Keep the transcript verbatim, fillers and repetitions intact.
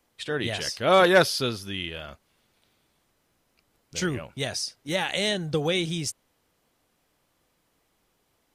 Dexterity yes. check. Oh, yes, says the... Uh, True, yes. Yeah, and the way he's